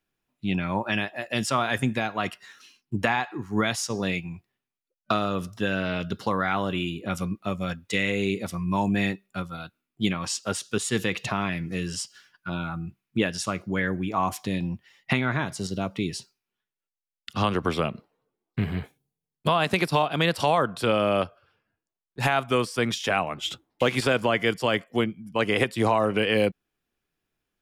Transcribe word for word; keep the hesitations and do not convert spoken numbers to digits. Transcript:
you know? And, I- and so I think that like that wrestling of the, the plurality of a, of a day, of a moment, of a, you know, a, a specific time is, um, yeah, just like where we often hang our hats as adoptees. one hundred percent. Mm-hmm. Well, I think it's hard. I mean, it's hard to have those things challenged. Like you said, like it's like when like it hits you hard. It